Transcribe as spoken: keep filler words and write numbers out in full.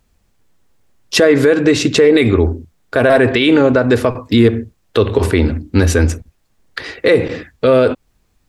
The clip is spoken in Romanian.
ceai verde și ceai negru, care are teină, dar de fapt e tot cofeină, în esență. E,